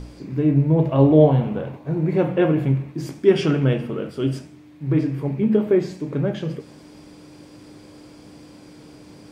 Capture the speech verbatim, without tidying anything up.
they're not alone in that. And we have everything especially made for that. So it's basically from interfaces to connections to